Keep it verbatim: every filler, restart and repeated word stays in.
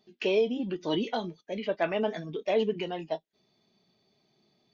الكاري بطريقة مختلفة تمامًا، أنا ما دُقتهاش بالجمال ده.